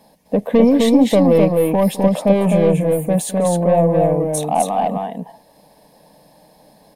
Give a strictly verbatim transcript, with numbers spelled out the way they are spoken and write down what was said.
The creation of the lake forced the closure of the Frisco Railroad tie line.